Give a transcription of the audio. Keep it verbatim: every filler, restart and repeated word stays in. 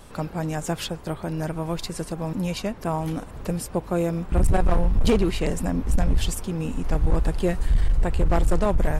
Kampania zawsze trochę nerwowości ze sobą niesie, to on tym spokojem rozlewał, dzielił się z nami, z nami wszystkimi i to było takie, takie bardzo dobre.